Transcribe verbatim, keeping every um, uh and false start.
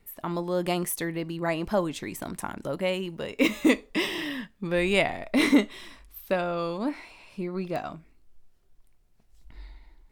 I'm a little gangster to be writing poetry sometimes, okay? But, but yeah. So here we go.